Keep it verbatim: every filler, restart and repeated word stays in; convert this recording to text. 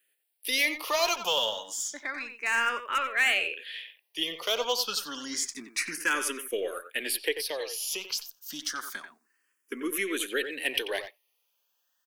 The Incredibles! There we go. All right. The Incredibles was released in two thousand four and is Pixar's sixth feature film. The movie was written and directed